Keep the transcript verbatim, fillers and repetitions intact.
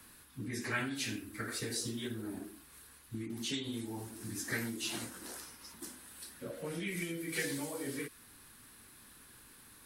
безграничен, как вся Вселенная, и учение его бесконечно.